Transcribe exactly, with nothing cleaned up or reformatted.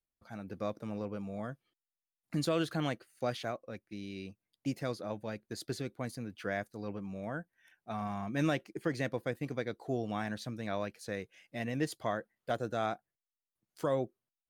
kind of develop them a little bit more. And so I'll just kind of like flesh out like the details of like the specific points in the draft a little bit more. Um, and like, for example, if I think of like a cool line or something, I'll like say, and in this part, dot, dot, dot, throw